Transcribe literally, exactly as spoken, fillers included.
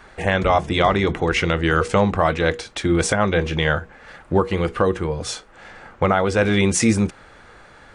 hand off the audio portion of your film project to a sound engineer working with Pro Tools. When I was editing season